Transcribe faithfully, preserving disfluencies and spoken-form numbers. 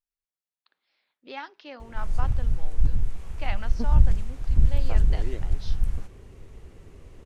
Vi è anche una Battle Mode, che è una sorta di multiplayer Ah, sì, deathmatch.